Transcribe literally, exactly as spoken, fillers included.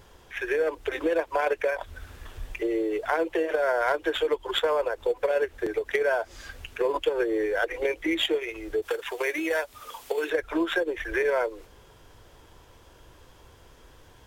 Se llevan primeras marcas que antes era antes solo cruzaban a comprar este lo que era productos de alimenticios y de perfumería, hoy ya cruzan y se llevan